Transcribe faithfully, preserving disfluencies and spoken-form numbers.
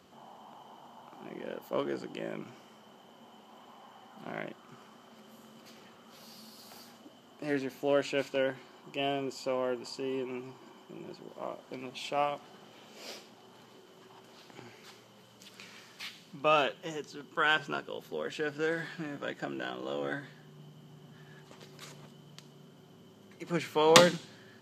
I get it. Focus again. Alright. Here's your floor shifter. Again, it's so hard to see in, in, this, uh, in the shop. But it's a brass knuckle floor shifter. And if I come down lower, you push forward,